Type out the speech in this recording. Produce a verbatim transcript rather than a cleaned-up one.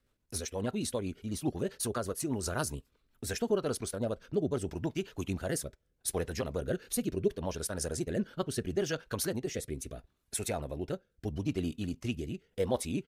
Защо някои истории или слухове се оказват силно заразни? Защо хората разпространяват много бързо продукти, които им харесват? Според Джона Бъргър, всеки продукт може да стане заразителен, ако се придържа към следните шест принципа. Социална валута, подбудители или тригери, емоции,